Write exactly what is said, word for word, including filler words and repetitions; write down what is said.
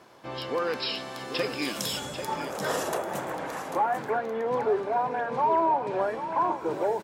It's where it's taking us. Taking us. By bringing you the one and only possible